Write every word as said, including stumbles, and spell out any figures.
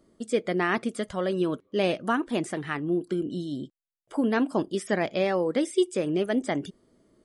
มีเจตนาที่จะทรยศและวางแผนสังหารหมู่ตื่มอีกผู้นำของอิสราเอลได้ชี้แจงในวันจันทร์ที่